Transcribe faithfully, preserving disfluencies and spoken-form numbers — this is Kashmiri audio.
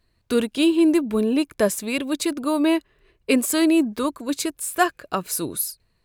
ترکی ہنٛد بُنیلٕکۍ تصویر وٕچھتھ گوٚو مےٚ انسٲنی دۄکھ وٕچھتھ سخ افسوس۔